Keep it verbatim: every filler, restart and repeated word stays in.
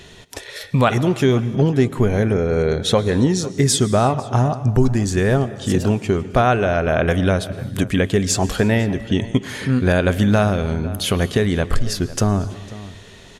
Voilà. Et donc, euh, BondetQuerelle euh, s'organise et se barre à Beaudésert, qui est, est donc euh, pas la, la, la villa depuis laquelle il s'entraînait, depuis mm. la, la villa euh, sur laquelle il a pris ce teint